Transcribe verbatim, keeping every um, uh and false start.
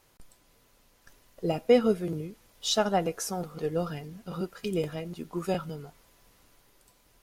La paix revenue, Charles-Alexandre de Lorraine reprit les rênes du gouvernement.